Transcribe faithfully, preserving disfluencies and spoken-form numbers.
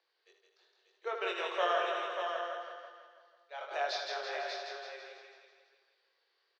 You ever been in your car, in your car, got a passenger, maybe,